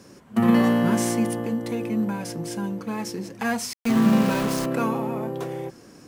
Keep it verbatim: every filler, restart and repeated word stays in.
My seat's been taken by some sunglasses. I see my scar.